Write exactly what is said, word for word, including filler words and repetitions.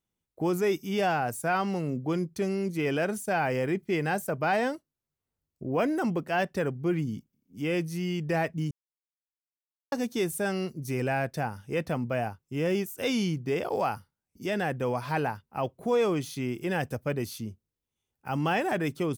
ko zai iya samun guntun jelarsa ya rufe nasa bayan? Wannan buƙatar biri ya ji daɗi. Ya kake son jelata? Ya tambaya. Ya yi tsayi da yawa, yana da wahala, a koyaushe ina tafe da shi, amma yana da kyau